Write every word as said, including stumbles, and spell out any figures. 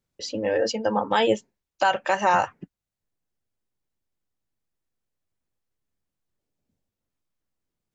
Sí me veo siendo mamá y estar casada.